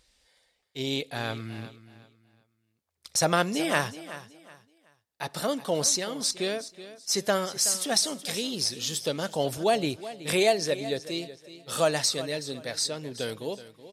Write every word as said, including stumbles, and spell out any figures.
Et euh, ça m'a amené à, à prendre conscience que c'est en situation de crise, justement, qu'on voit les réelles habiletés relationnelles d'une personne ou d'un groupe.